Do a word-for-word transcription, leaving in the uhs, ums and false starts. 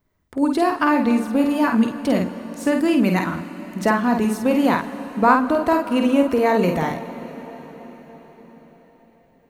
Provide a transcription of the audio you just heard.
ᱯᱩᱡᱟ ᱟᱨ ᱨᱤᱥᱵᱷᱮ ᱨᱮᱭᱟᱜ ᱢᱤᱫᱴᱟᱝ ᱥᱟᱹᱜᱟᱹᱭ ᱢᱮᱱᱟᱜᱼᱟ, ᱡᱟᱦᱟᱸ ᱨᱤᱥᱵᱷᱮ ᱨᱮᱭᱟᱜ ᱵᱟᱜᱫᱚᱛᱟ ᱠᱤᱨᱭᱟᱹ ᱛᱮᱭᱟᱨ ᱞᱮᱫᱟᱭ ᱾